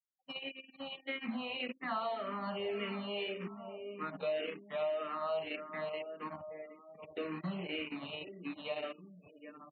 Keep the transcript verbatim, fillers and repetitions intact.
नहीं प्यार में, मगर प्यार है तो तुम्हें लिया।